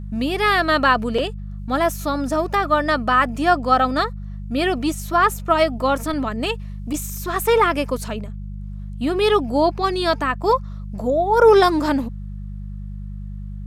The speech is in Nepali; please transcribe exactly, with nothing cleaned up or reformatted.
मेरा आमाबाबुले मलाई सम्झौता गर्न बाध्य गराउन मेरो विश्वास प्रयोग गर्छन् भन्ने विश्वासै लागेको छैन। यो मेरो गोपनीयताको घोर उल्लङ्घन हो।